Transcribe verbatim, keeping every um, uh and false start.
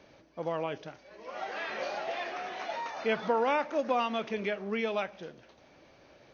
of our lifetime. If Barack Obama can get reelected,